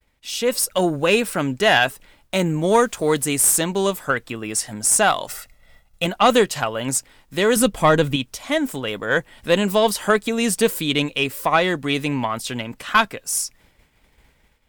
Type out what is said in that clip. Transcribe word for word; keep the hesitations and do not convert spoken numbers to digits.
shifts away from death and more towards a symbol of Hercules himself. In other tellings, there is a part of the tenth labor that involves Hercules defeating a fire-breathing monster named Cacus.